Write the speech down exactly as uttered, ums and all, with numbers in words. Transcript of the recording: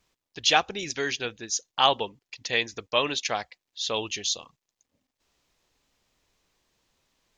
The Japanese version of this album contains the bonus track "Soldier Song".